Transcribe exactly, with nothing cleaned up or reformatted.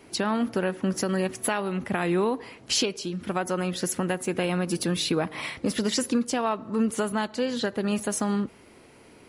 które funkcjonuje w całym kraju w sieci prowadzonej przez Fundację Dajemy Dzieciom Siłę. Więc przede wszystkim chciałabym zaznaczyć, że te miejsca są